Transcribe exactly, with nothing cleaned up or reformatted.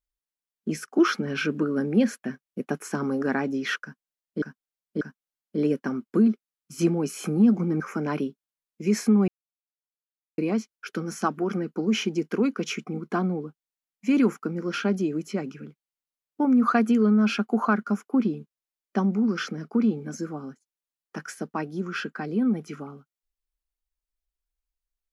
И скучное же было место, этот самый городишко. Летом пыль, зимой снегу на фонарей, весной грязь, что на Соборной площади тройка чуть не утонула. Веревками лошадей вытягивали. Помню, ходила наша кухарка в курень. Там булочная курень называлась. Так сапоги выше колен надевала.